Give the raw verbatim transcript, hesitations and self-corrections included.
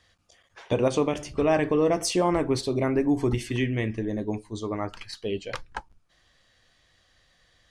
Per la sua particolare colorazione, questo grande gufo difficilmente viene confuso con altre specie.